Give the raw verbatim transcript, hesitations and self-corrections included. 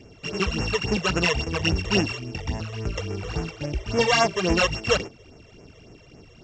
Too loud for the red strip.